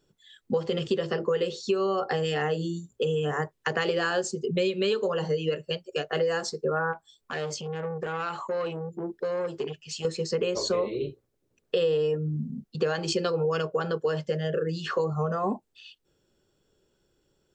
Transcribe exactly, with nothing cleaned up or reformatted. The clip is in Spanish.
vos tenés que ir hasta el colegio, eh, ahí eh, a, a tal edad, se te- medio, medio como las de Divergente, que a tal edad se te va a designar un trabajo y un grupo y tenés que sí o sí hacer Ok. eso. eh, y te van diciendo como, bueno, cuándo puedes tener hijos o no.